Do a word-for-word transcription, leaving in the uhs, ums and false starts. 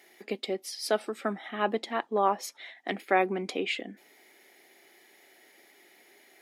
Crickets suffer from habitat loss and fragmentation.